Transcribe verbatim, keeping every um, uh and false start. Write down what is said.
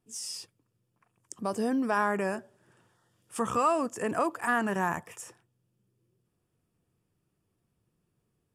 iets wat hun waarde vergroot en ook aanraakt.